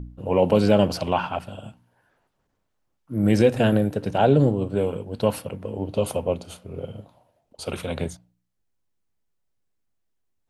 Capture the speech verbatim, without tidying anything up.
ولو باظت انا بصلحها. فميزتها يعني انت بتتعلم وب- وبتوفر وبتوفر برضه في مصاريف الاجازه.